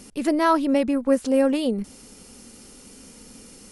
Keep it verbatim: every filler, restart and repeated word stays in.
Even now he may be with Leoline.